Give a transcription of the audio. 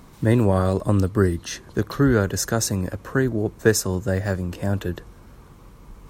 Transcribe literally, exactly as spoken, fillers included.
Meanwhile, on the bridge, the crew are discussing a pre-warp vessel they have encountered.